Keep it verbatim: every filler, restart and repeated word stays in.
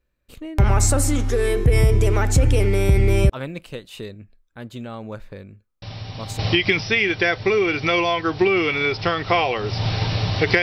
All my sausage dripping, did my chicken in it. I'm in the kitchen, and you know I'm whipping. You can see that that fluid is no longer blue and it has turned colors. Okay.